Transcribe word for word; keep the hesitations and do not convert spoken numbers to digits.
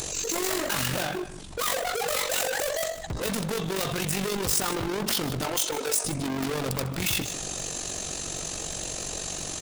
Этот год был определенно самым лучшим, потому что мы достигли миллиона подписчиков.